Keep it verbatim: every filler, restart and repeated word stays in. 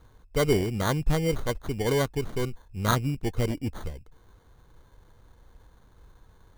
তবে নামথাংয়ের সবচেয়ে বড় আকর্ষণ নাগি পোখারি উৎসব।